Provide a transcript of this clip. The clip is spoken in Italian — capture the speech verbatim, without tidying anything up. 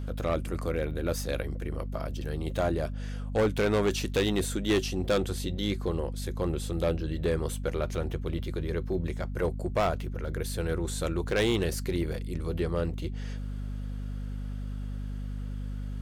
Tra l'altro il Corriere della Sera in prima pagina. In Italia oltre nove cittadini su dieci intanto si dicono, secondo il sondaggio di Demos per l'Atlante Politico di Repubblica, preoccupati per l'aggressione russa all'Ucraina, e scrive Ilvo Diamanti: